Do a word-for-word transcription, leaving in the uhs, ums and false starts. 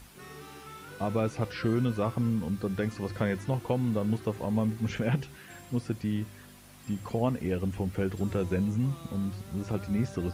Aber es hat schöne Sachen und dann denkst du, was kann jetzt noch kommen? Dann musst du auf einmal mit dem Schwert musst du die, die Kornähren vom Feld runtersensen und das ist halt die nächste